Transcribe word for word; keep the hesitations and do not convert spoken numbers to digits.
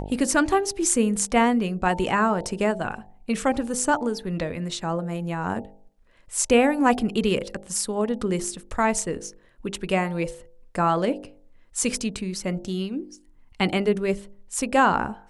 He could sometimes be seen standing by the hour together in front of the sutler's window in the Charlemagne yard, staring like an idiot at the sordid list of prices, which began with garlic, sixty-two centimes, and ended with cigar,